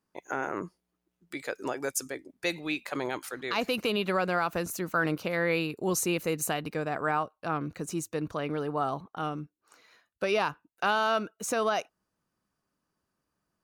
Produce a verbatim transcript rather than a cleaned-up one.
Um, because like that's a big, big week coming up for Duke. I think they need to run their offense through Vernon Carey. We'll see if they decide to go that route. Um, cause he's been playing really well. Um, but yeah. Um, so like,